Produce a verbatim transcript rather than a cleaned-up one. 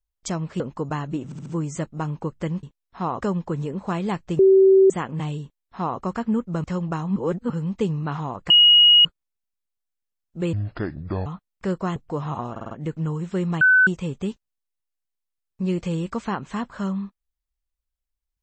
Trong khi của bà bị vùi dập bằng cuộc tấn họ công của những khoái lạc tình dạng này, họ có các nút bấm thông báo muốn hứng tình mà họ cả. Bên cạnh đó, cơ quan của họ được nối với máy vi thể tích. Như thế có phạm pháp không?